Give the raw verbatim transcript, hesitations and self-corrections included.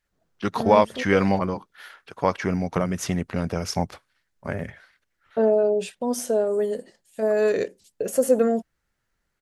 Je crois Ouais, faut- actuellement, alors, je crois actuellement que la médecine est plus intéressante. Ouais. euh, je pense, euh, oui. Euh, Ça, c'est de mon